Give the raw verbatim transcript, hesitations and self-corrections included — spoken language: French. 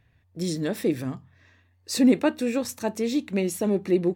dix-neuf et vingt. Ce n'est pas toujours stratégique, mais ça me plaît beaucoup.